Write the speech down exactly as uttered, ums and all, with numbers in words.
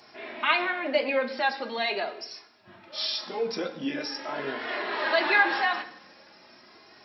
I heard that you're obsessed with Legos. Shh, don't tell. Yes, I am. Like you're obsessed.